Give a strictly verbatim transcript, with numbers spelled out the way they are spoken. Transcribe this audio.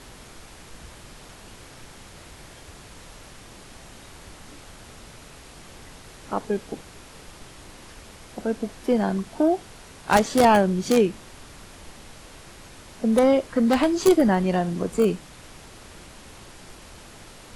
밥을 볶, 밥을 볶진 않고, 아시아 음식. 근데, 근데 한식은 아니라는 거지?